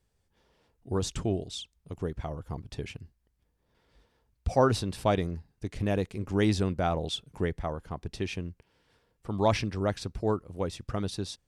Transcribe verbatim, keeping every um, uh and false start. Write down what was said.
or as tools of great power competition. Partisans fighting the kinetic and gray zone battles of great power competition, from Russian direct support of white supremacists